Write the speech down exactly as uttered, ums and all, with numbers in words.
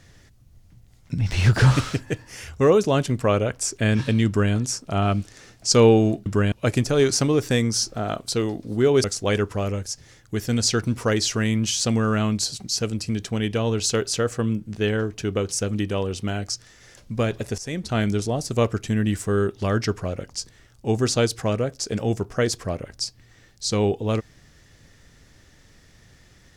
Maybe you go. We're always launching products and, and new brands. Um, so brand, I can tell you some of the things. Uh, so we always lighter products within a certain price range, somewhere around seventeen to twenty dollars. Start start from there to about seventy dollars max. But at the same time, there's lots of opportunity for larger products, oversized products, and overpriced products. So a lot of